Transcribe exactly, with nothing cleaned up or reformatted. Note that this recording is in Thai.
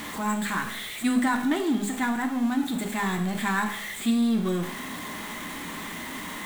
กว้างค่ะอยู่กับแม่หญิงสกาวรัตน์วงศ์มั่นกิจการนะคะที่เวิร์ก